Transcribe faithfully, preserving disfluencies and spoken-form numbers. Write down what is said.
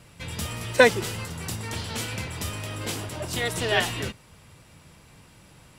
Thank you. Cheers to that.